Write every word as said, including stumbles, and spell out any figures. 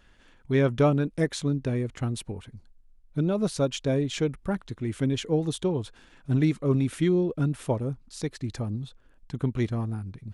We have done an excellent day of transporting. Another such day should practically finish all the stores and leave only fuel and fodder, sixty tons, to complete our landing.